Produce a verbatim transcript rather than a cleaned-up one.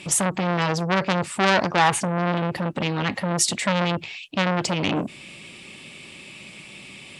something that is working for a glass and aluminum company when it comes to training and retaining